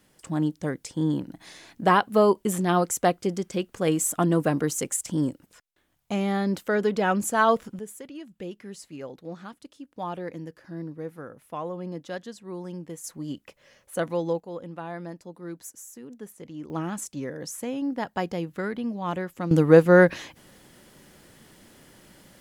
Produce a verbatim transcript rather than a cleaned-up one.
twenty thirteen. That vote is now expected to take place on November sixteenth. And further down south, the city of Bakersfield will have to keep water in the Kern River following a judge's ruling this week. Several local environmental groups sued the city last year, saying that by diverting water from the river,